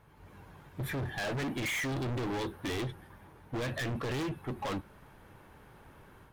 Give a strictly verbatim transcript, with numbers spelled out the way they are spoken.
If you have an issue in the workplace, you are encouraged to contact